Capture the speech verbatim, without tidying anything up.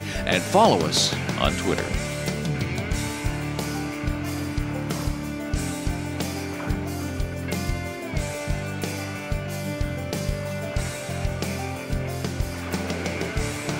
and follow us on Twitter.